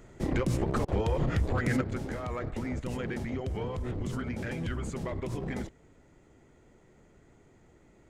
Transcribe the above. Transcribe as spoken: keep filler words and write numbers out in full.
Up for cover, praying up to God like please don't let it be over. Was really dangerous about the hook in his